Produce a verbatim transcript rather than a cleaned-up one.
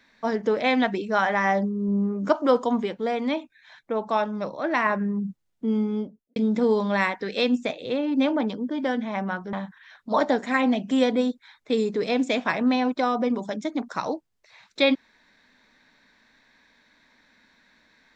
Rồi tụi em là bị gọi là ừm, gấp đôi công việc lên ấy. Rồi còn nữa là ừm, bình thường là tụi em sẽ, nếu mà những cái đơn hàng mà là mỗi tờ khai này kia đi, thì tụi em sẽ phải mail cho bên bộ phận xuất nhập khẩu. Trên